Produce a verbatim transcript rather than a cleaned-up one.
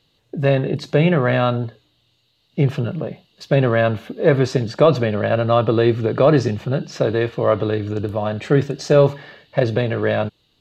then it's been around infinitely. It's been around ever since God's been around, and I believe that God is infinite, so therefore I believe the divine truth itself has been around